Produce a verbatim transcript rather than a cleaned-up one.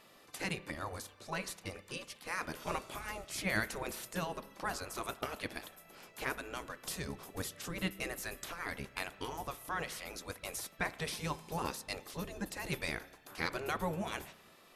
Teddy Bear was placed in each cabin on a pine chair to instill the presence of an occupant. Cabin number two was treated in its entirety and all the furnishings with Inspector Shield Plus, including the teddy bear. Cabin number one